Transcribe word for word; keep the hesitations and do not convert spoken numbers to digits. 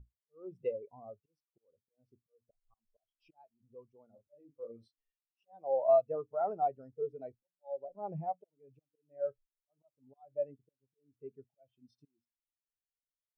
Thursday on our Discord at fantasypros dot com slash chat. You can go join our Betting Pros channel. Uh, Derek Brown and I during Thursday Night Football, right around the halftime, we're going to jump in there, talk about some live betting, potential things, take your questions too.